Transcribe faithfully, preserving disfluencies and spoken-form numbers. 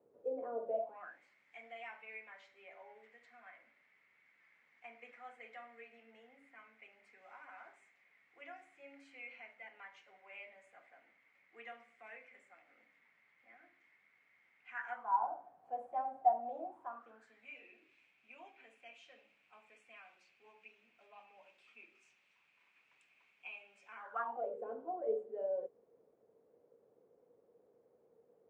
in our background, and they are very much there all the time. And because they don't really mean something to us, we don't seem to have that much awareness of them. We don't focus on them. Yeah? However, for sounds that mean something to you, your perception of the sound will be a lot more acute. And uh, one good example is the